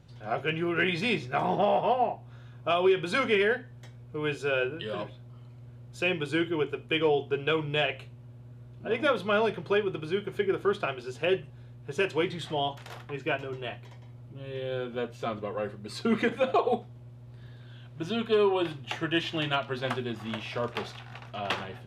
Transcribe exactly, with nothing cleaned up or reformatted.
How can you resist? No. Uh, we have Bazooka here, who is uh, yeah. same Bazooka with the big old the no neck. I think that was my only complaint with the Bazooka figure the first time is his head. His head's way too small, and he's got no neck. Yeah, that sounds about right for Bazooka, though. Bazooka was traditionally not presented as the sharpest uh, knife